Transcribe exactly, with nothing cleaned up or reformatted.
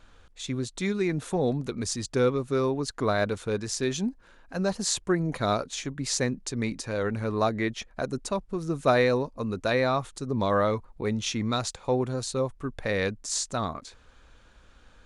She was duly informed that Missus d'Urberville was glad of her decision, and that a spring cart should be sent to meet her and her luggage at the top of the vale on the day after the morrow, when she must hold herself prepared to start.